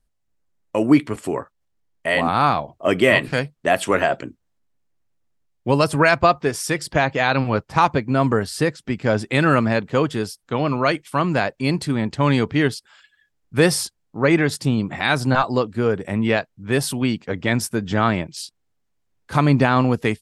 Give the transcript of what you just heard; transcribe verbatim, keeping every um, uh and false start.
a week before. And wow. Again, okay. That's what happened. Well, let's wrap up this six-pack, Adam, with topic number six, because interim head coaches, going right from that into Antonio Pierce. This Raiders team has not looked good, and yet this week against the Giants, coming down with a